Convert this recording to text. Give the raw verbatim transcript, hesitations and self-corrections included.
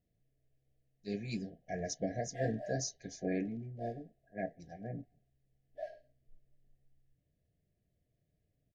Debido a las bajas ventas que fue eliminado rápidamente.